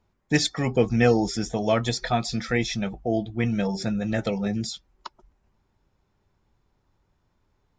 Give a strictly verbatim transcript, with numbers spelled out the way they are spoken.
This group of mills is the largest concentration of old windmills in the Netherlands.